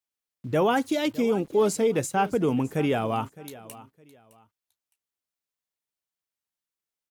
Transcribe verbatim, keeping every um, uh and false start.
Da wake ake yin ƙosai da safe domin karyawa.